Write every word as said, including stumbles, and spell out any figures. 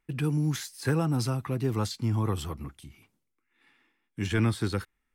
domů zcela na základě vlastního rozhodnutí. Žena se za